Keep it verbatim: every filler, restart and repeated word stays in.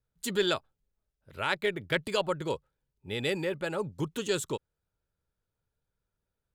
పిచ్చి పిల్ల. ర్యాకెట్ గట్టిగా పట్టుకో. నేనేం నేర్పానో గుర్తుచేసుకో.